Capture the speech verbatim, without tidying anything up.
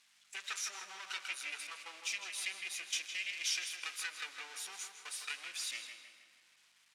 Эта формула, как известно, получила семьдесят четыре и шесть десятых процента голосов по стране всей.